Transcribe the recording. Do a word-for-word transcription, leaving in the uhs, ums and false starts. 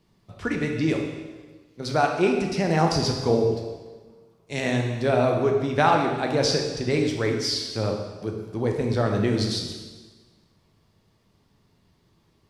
a pretty big deal. It was about eight to ten ounces of gold, and uh, would be valued, I guess, at today's rates, uh, with the way things are in the news. This is